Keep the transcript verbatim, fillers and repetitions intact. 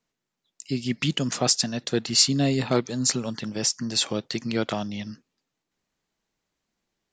Ihr Gebiet umfasst in etwa die Sinai-Halbinsel und den Westen des heutigen Jordanien.